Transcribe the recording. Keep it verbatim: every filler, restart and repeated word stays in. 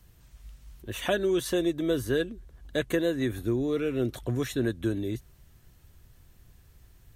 Acḥal n wussan i d-mazal akken ad yebdu wurar n teqbuct n ddunit?